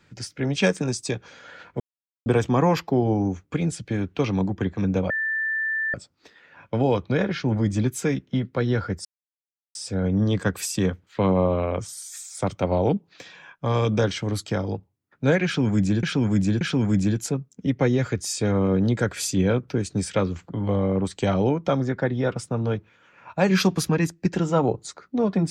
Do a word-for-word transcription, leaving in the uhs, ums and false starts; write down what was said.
достопримечательности. Выбирать морожку, в принципе, тоже могу порекомендовать. Вот, но я решил выделиться и поехать не как все в Сартовалу, дальше в Рускеалу. Но я решил выделить, решил выделить, решил выделиться и поехать не как все, то есть не сразу в, в Рускеалу, там, где карьер основной, а я решил посмотреть Петрозаводск. Ну, вот